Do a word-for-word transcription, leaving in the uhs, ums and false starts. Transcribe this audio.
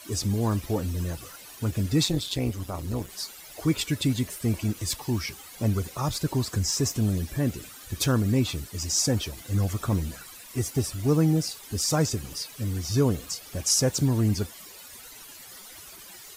is more important than ever. When conditions change without notice, quick strategic thinking is crucial. And with obstacles consistently impending, determination is essential in overcoming them. It's this willingness, decisiveness, and resilience that sets Marines apart.